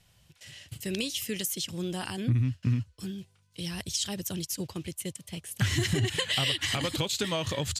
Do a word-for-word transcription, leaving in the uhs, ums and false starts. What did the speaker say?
Für mich fühlt es sich runder an mhm, und ja, ich schreibe jetzt auch nicht so komplizierte Texte. aber, aber trotzdem auch oft